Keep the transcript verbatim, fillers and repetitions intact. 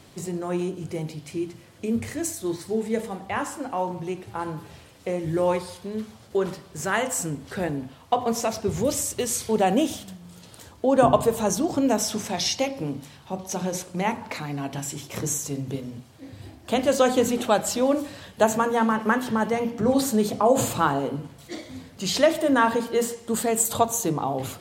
diese neue Identität in Christus, wo wir vom ersten Augenblick an äh, leuchten und salzen können. Ob uns das bewusst ist oder nicht. Oder ob wir versuchen, das zu verstecken. Hauptsache, es merkt keiner, dass ich Christin bin. Kennt ihr solche Situationen, dass man ja manchmal denkt, bloß nicht auffallen? Die schlechte Nachricht ist, du fällst trotzdem auf.